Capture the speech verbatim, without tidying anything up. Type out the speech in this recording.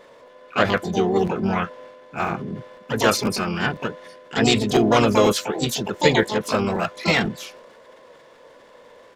I'd have to do a little bit more um, adjustments on that, but I need to do one of those for each of the fingertips on the left hand.